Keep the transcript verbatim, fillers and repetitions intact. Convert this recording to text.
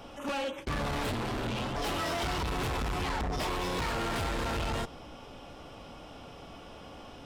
Quake.